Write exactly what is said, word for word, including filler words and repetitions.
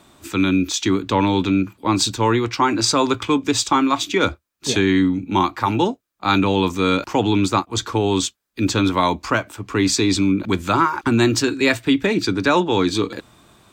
and Stuart Donald and Juan Sartori were trying to sell the club this time last year yeah. to Mark Campbell, and all of the problems that was caused in terms of our prep for pre-season with that, and then to the F P P, to the Del Boys.